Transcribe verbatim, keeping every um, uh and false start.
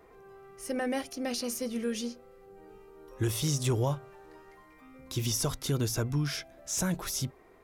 C'est ma mère qui m'a chassée du logis. Le fils du roi, qui vit sortir de sa bouche cinq ou six